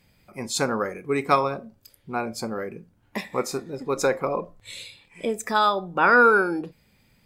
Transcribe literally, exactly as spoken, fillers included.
incinerated. What do you call that? Not incinerated. What's it? What's that called? It's called burned.